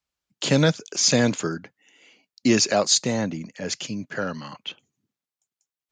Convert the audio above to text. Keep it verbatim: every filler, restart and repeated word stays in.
Kenneth Sandford is outstanding as King Paramount.